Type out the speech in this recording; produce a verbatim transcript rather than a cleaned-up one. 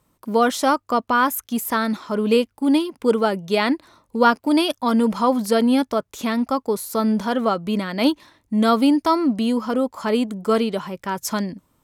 वर्ष कपास किसानहरूले कुनै पूर्वज्ञान वा कुनै अनुभवजन्य तथ्याङ्कको सन्दर्भबिना नै नवीनतम बिउहरू खरिद गरिरहेका छन्।